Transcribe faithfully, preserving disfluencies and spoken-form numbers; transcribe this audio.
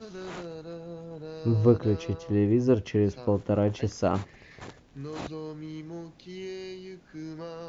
Выключи телевизор через полтора часа.